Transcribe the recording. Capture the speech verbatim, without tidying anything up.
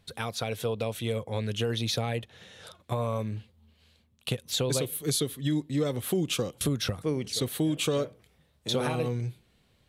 outside of Philadelphia on the Jersey side. Um, so it's like a, it's a you you have a food truck. Food truck. Food truck. It's a food truck. So and, how did um,